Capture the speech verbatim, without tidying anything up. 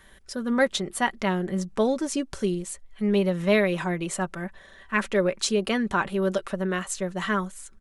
So the merchant sat down as bold as you please, and made a very hearty supper, after which he again thought he would look for the master of the house.